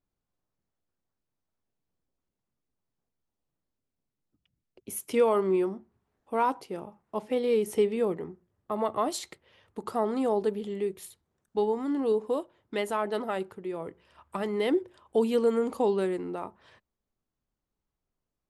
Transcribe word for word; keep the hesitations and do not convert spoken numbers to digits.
İstiyor muyum? Horatio, Ophelia'yı seviyorum. Ama aşk bu kanlı yolda bir lüks. Babamın ruhu mezardan haykırıyor. Annem o yılanın kollarında.